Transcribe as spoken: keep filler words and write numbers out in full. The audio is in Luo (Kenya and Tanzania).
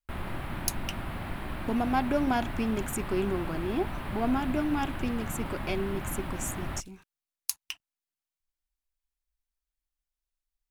Boma maduong' mar piny Mexico iluongo ni? Boma maduong' mar piny Mexico en Mexico City.